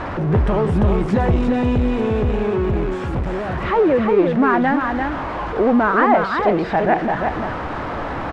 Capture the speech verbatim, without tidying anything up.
حي اللي يجمعنا وما عاش اللي فرقنا.